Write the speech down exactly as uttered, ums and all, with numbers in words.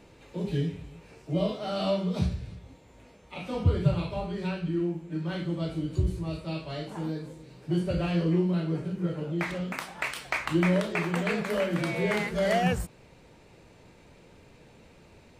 Okay. Well, um, at some point in time, I'll probably hand you the mic over to the Toastmaster by excellence, Mister Dayo Oluma, with deep recognition. You know, he's a mentor, he's a great friend. Yes.